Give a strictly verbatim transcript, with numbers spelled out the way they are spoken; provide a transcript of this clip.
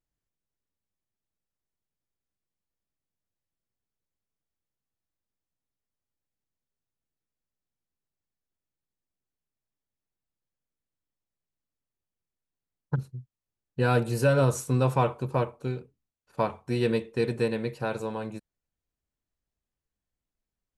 Ya güzel aslında farklı farklı farklı yemekleri denemek her zaman güzel.